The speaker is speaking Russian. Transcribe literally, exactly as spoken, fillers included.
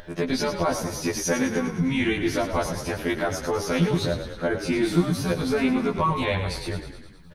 Для безопасности в Советом мира и безопасности Африканского Союза характеризуется взаимодополняемостью.